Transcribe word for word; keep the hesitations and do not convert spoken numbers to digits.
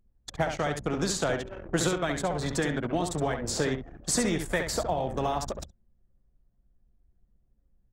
cash rates, but at this stage, Reserve Bank's obviously deemed that it wants to wait and see to see the effects of the last